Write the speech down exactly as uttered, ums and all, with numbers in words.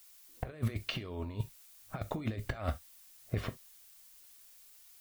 tre vecchioni a cui l'età è